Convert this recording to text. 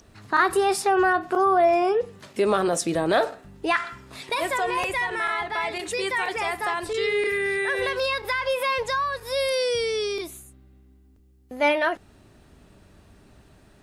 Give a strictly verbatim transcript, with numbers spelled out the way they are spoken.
Wart ihr schon mal bowlen? Wir machen das wieder, ne? Ja. Bis, Bis zum nächsten Mal bei den Spielzeugtestern. Tschüss. Und Flammi und Sabi sind so süß. Wenn euch